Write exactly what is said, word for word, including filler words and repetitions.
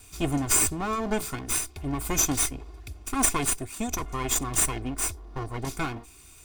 Even a small difference in efficiency translates to huge operational savings over the time.